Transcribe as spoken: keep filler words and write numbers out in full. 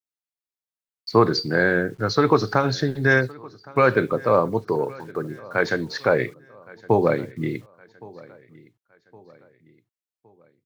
そうですね。だからそれこそ単身で来られてる方は、もっと本当に会社に近い郊外に